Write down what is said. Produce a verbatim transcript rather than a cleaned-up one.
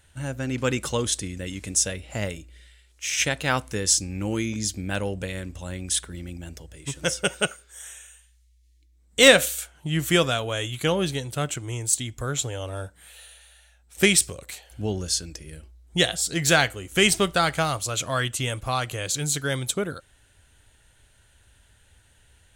have anybody close to you that you can say, hey, check out this noise metal band playing Screaming Mental Patients. If you feel that way, you can always get in touch with me and Steve personally on our Facebook. We'll listen to you. Yes, exactly. Facebook.com slash RATM podcast, Instagram and Twitter.